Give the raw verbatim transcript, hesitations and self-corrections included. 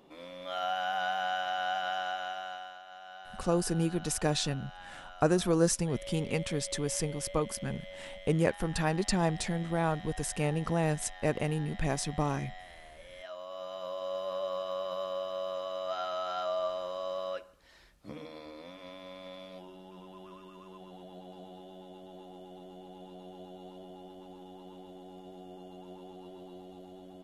Close and eager discussion. Others were listening with keen interest to a single spokesman, and yet from time to time turned round with a scanning glance at any new passer-by.